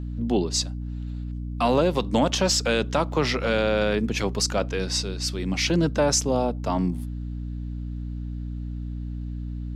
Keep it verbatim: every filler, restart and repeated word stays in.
відбулося. Але водночас також він почав випускати свої машини Tesla, там